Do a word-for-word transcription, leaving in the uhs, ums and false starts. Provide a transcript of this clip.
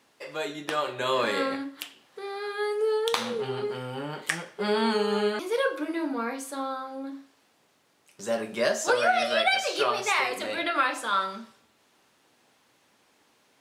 But you don't know it. Um, Is it a Bruno Mars song? Is that a guess? Well, or you, is you like have to give me that. Statement? It's a Bruno Mars song.